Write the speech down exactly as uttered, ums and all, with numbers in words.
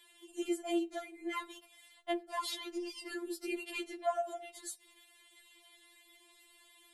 It is a dynamic and passionate leader who's dedicated not only to